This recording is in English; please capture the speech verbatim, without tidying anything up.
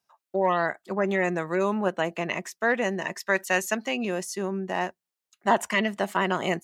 Or when you're in the room with, like, an expert and the expert says something, you assume that that's kind of the final answer